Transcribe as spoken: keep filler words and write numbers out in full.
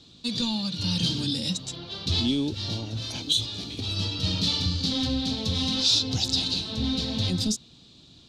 My God, hva roligt. You are absolutely beautiful. Breathtaking.